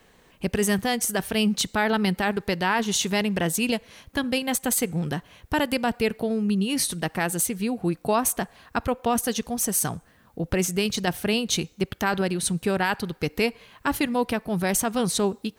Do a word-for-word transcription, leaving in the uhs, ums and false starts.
Representantes da Frente Parlamentar do Pedágio estiveram em Brasília também nesta segunda, para debater com o ministro da Casa Civil, Rui Costa, a proposta de concessão. O presidente da frente, deputado Arilson Chiorato, do P T, afirmou que a conversa avançou e